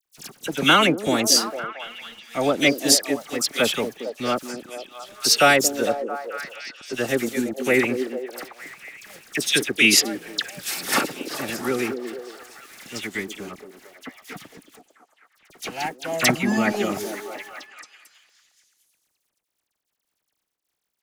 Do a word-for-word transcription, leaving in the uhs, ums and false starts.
The mounting points are what make this good plate special, not besides the, the heavy-duty plating. It's just a beast, and it really does a great job. Thank you, Black Dog.